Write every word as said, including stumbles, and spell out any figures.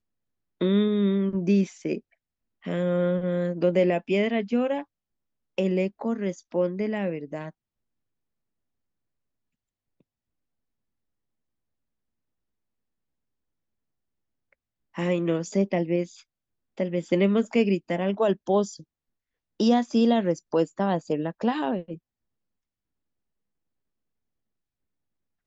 Mm, dice, ah, donde la piedra llora, el eco responde la verdad. Ay, no sé, tal vez, tal vez tenemos que gritar algo al pozo y así la respuesta va a ser la clave.